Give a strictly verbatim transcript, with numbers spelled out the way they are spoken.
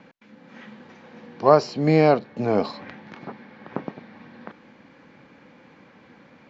посмертных